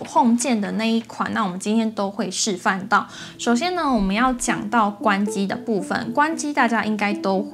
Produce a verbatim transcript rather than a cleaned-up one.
碰键的那一款，那我们今天都会示范到。首先呢，我们要讲到关机的部分，关机大家应该都会